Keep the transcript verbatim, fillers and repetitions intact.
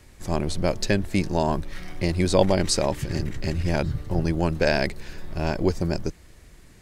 It was about ten feet long, and he was all by himself, and, and he had only one bag uh, with him at the